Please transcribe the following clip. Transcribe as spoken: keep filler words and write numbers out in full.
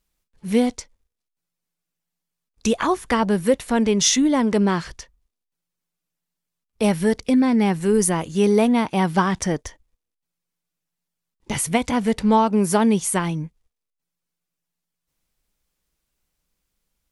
Wird. Die Aufgabe wird von den Schülern gemacht. Er wird immer nervöser, je länger er wartet. Das Wetter wird morgen sonnig sein.